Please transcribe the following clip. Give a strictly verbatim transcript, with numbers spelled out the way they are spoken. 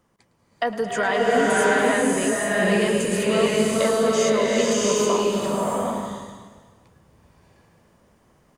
At the drive-in, fan base began to swell with every show it performed.